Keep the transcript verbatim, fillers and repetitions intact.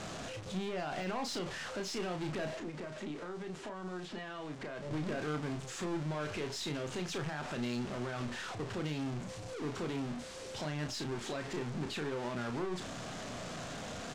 Yeah, and also, let's you know, we've got we've got the urban farmers now. We've got we've got urban food markets. You know, things are happening around. We're putting we're putting plants and reflective material on our roof.